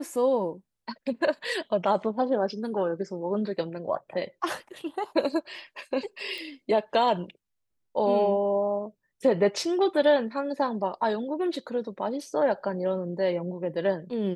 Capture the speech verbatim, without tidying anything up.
어. 어, 나도 사실 맛있는 거 여기서 먹은 적이 없는 것 같아. 아, 그래? 약간, 응. 어, 제, 내 친구들은 항상 막, 아, 영국 음식 그래도 맛있어? 약간 이러는데, 영국 애들은. 응.